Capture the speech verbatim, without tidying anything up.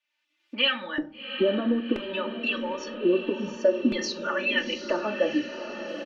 Néanmoins, Yamamoto union Heroes est autorisée sa fille à se marier avec Tarakabe.